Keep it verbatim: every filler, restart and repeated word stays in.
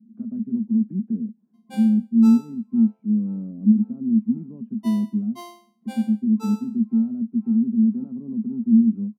καταχειροκροτείται ε, που λέει στους ε, Αμερικάνους μη δώσετε όπλα και καταχειροκροτείται και άρα το κερδίσαμε, γιατί ένα χρόνο πριν θυμίζω